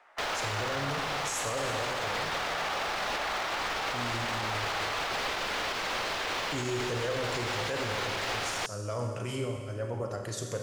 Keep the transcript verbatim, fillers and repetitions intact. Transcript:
Sembrando storia y, y teníamos que ir al lago un río, allá en Bogotá, que es súper